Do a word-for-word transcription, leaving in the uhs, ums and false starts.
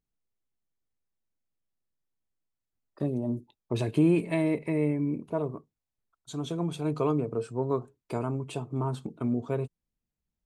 Qué bien. Pues aquí, eh, eh, claro, o sea, no sé cómo será en Colombia, pero supongo que habrá muchas más mujeres